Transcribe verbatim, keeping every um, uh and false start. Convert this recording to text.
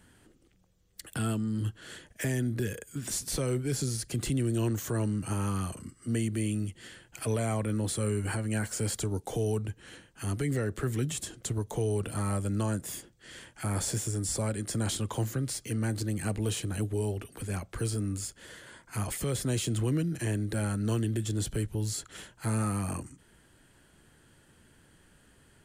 Um, and uh, so this is continuing on from uh, me being allowed and also having access to record, uh, being very privileged to record uh, the ninth uh, Sisters Inside International Conference, Imagining Abolition, A World Without Prisons. Uh, First Nations women and uh, non-Indigenous peoples uh,